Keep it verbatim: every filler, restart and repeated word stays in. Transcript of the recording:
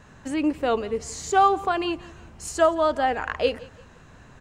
film. It is so funny, so well done. I